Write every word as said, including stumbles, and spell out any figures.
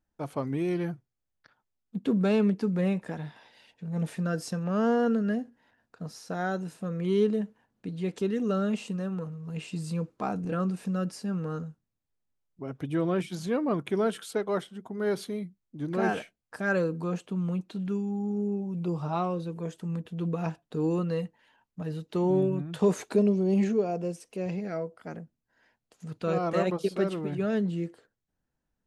Da família. Muito bem, muito bem, cara. Chegando no final de semana, né? Cansado, família. Pedi aquele lanche, né, mano? Lanchezinho padrão do final de semana. Vai pedir um lanchezinho, mano? Que lanche que você gosta de comer assim, de Cara, noite? cara, eu gosto muito do, do House, eu gosto muito do Bartô, né? Mas eu tô, Uhum. tô ficando meio enjoado, essa que é a real, cara. Tô até Caramba, aqui pra te sério, pedir velho. uma dica.